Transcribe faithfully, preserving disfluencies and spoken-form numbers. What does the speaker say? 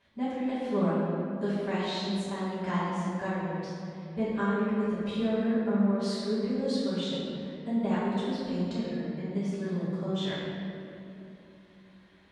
Neveriflorum, the fresh and smiling goddess of gardens, been honored with a purer or more scrupulous worship than that which was paid to her in this little enclosure.